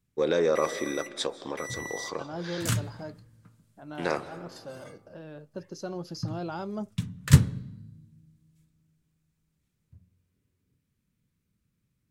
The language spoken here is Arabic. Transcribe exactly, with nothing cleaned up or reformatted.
ولا يرى في اللابتوب مرة أخرى. انا عايز اقول لك على حاجه. نعم. انا انا في آه، ثالثه ثانوي في الثانويه العامه.